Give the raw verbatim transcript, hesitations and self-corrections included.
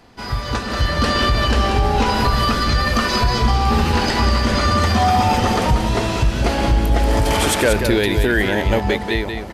Just got a two eighty-three, ain't no big deal.